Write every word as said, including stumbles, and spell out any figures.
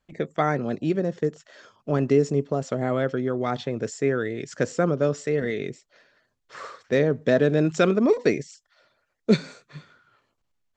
You could find one, even if it's on Disney Plus or however you're watching the series, because some of those series, they're better than some of the movies.